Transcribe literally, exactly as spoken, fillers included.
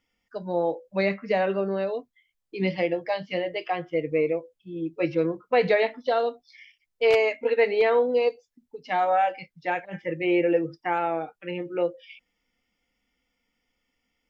como voy a escuchar algo nuevo y me salieron canciones de Canserbero y pues yo nunca, pues yo había escuchado, eh, porque tenía un ex que escuchaba, que escuchaba Canserbero, le gustaba, por ejemplo,